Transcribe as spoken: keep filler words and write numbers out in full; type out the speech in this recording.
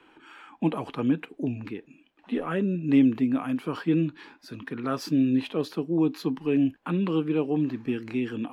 und auch damit umgehen. Die einen nehmen Dinge einfach hin, sind gelassen, nicht aus der Ruhe zu bringen. Andere wiederum, die begehren